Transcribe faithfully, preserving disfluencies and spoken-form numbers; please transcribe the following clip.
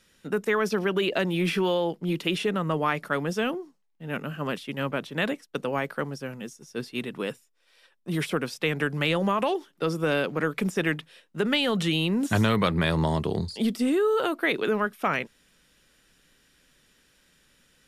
that there was a really unusual mutation on the Y chromosome. I don't know how much you know about genetics, but the Y chromosome is associated with your sort of standard male model. Those are the what are considered the male genes. I know about male models. You do? Oh, great. Well, then we're fine.